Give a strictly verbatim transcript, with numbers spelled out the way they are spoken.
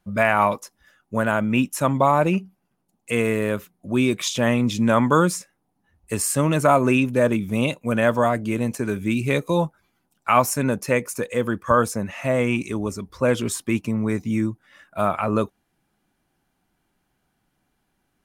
about when I meet somebody, if we exchange numbers, as soon as I leave that event, whenever I get into the vehicle, I'll send a text to every person. Hey, it was a pleasure speaking with you. Uh, I look